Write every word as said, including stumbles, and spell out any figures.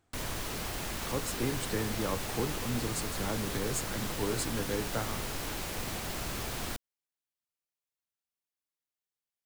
Trotzdem stellen wir aufgrund unseres sozialen Modells eine Größe in der Welt dar.